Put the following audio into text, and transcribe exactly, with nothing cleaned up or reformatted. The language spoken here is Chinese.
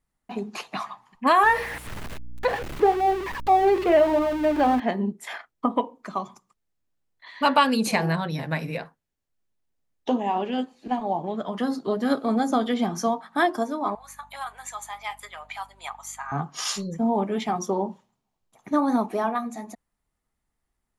一条啊！我会觉得我那种很糟糕。他帮你抢，然后你还卖掉？对啊，我就让网络，我就我就我那时候就想说啊，可是网络上因为那时候山下智久票是秒杀，嗯、然后我就想说，那为什么不要让真正